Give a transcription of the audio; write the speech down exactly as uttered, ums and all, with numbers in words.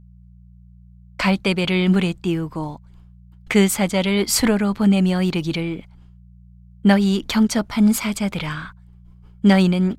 갈대배를 물에 띄우고 그 사자를 수로로 보내며 이르기를 너희 경첩한 사자들아 너희는